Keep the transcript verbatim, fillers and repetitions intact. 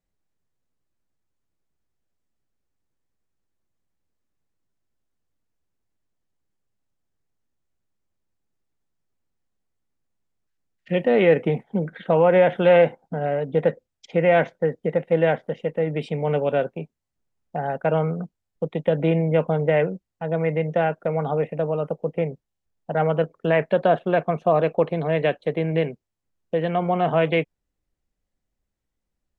সেটাই আর কি। সবারই আসলে আহ, যেটা ছেড়ে আসছে, যেটা ফেলে আসছে সেটাই বেশি মনে পড়ে আর কি। আহ, কারণ প্রতিটা দিন যখন যায়, আগামী দিনটা কেমন হবে সেটা বলা তো কঠিন। আর আমাদের লাইফটা তো আসলে এখন শহরে কঠিন হয়ে যাচ্ছে দিন দিন। সেই জন্য মনে হয় যে